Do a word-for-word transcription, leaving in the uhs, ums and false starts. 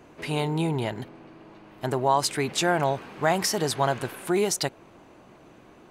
European Union, and the Wall Street Journal ranks it as one of the freest